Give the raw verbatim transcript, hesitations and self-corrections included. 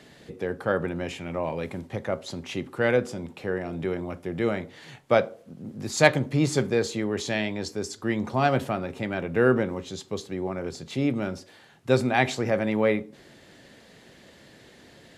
their carbon emission at all. They can pick up some cheap credits and carry on doing what they're doing. But the second piece of this, you were saying, is this Green Climate Fund that came out of Durban, which is supposed to be one of its achievements, doesn't actually have any way